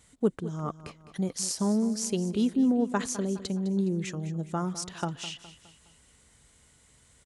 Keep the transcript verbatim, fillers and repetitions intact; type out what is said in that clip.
woodlark, and its song seemed even more vacillating than usual in the vast hush.